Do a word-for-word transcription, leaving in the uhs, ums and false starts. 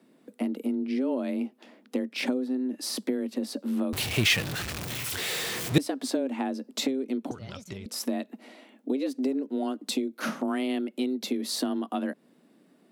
and enjoy their chosen spiritus vocation. This episode has two important updates that we just didn't want to cram into some other